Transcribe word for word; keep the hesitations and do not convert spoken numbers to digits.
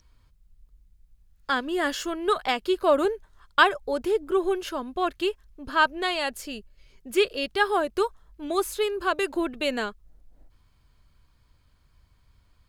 আমি আসন্ন একিকরণ আর অধিগ্রহণ সম্পর্কে ভাবনায় আছি যে এটা হয়তো মসৃণভাবে ঘটবে না।